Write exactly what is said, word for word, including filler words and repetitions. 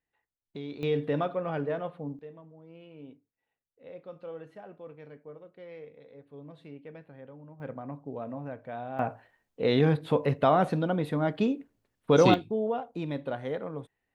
Y, y el tema con los aldeanos fue un tema muy eh, controversial porque recuerdo que eh, fue unos C D que me trajeron unos hermanos cubanos de acá. Ellos esto- estaban haciendo una misión aquí, fueron a Sí, Cuba y me trajeron los.